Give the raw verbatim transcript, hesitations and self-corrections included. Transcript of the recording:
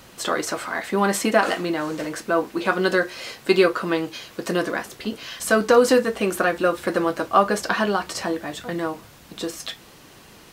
story so far. If you want to see that, let me know in the links below. We have another video coming with another recipe. So those are the things that I've loved for the month of August. I had a lot to tell you about, I know, it just